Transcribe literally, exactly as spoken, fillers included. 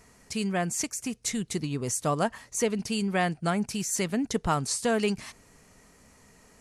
seventeen rand sixty-two to the U S dollar, seventeen rand ninety-seven to pound sterling,